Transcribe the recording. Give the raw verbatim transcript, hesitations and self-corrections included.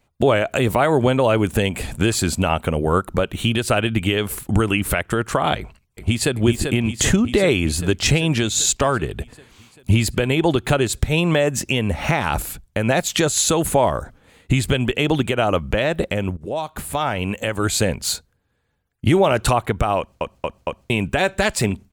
Boy, if I were Wendell, I would think this is not going to work, but he decided to give Relief Factor a try. He said within he said, two he days, said, the changes started. He's been able to cut his pain meds in half, and that's just so far. He's been able to get out of bed and walk fine ever since. You want to talk about, I mean, that that's in